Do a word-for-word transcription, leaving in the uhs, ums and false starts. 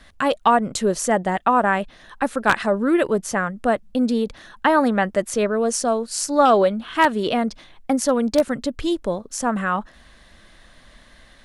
I oughtn't to have said that, ought I? I forgot how rude it would sound, but, indeed, I only meant that Saber was so slow and heavy and, and so indifferent to people, somehow.